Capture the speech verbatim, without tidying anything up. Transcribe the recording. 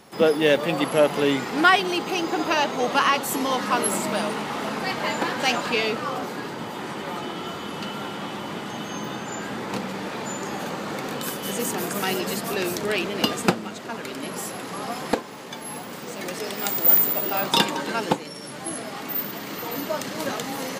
But yeah, pinky purpley. Mainly pink and purple, but add some more colours as well. Thank you. Because this one's mainly just blue and green, isn't it? There's not much colour in this. So whereas all the other ones have got loads of different colours in.